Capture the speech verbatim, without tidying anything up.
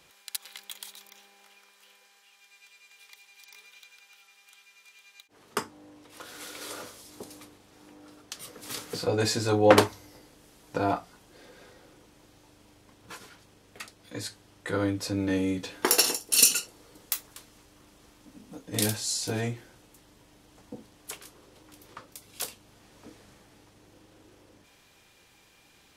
So this is a one that is going to need the E S C.